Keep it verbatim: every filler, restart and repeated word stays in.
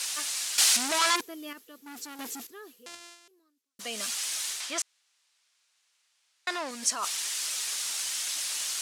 मलाई त ल्यापटपमा चलचित्र हेर्नै मन पर्दैन। यस हुन्छ